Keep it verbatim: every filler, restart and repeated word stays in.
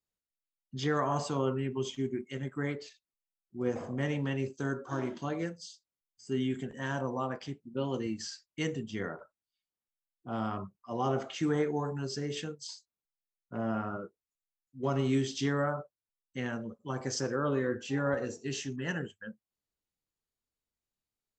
Jira also enables you to integrate with many, many third-party plugins, so you can add a lot of capabilities into Jira. Um, a lot of Q A organizations uh, want to use Jira. And like I said earlier, Jira is issue management.